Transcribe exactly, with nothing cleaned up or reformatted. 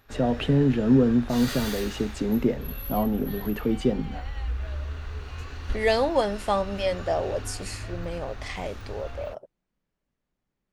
较偏人文方向的一些景点，然后你你会推荐的？人文方面的我其实没有太多的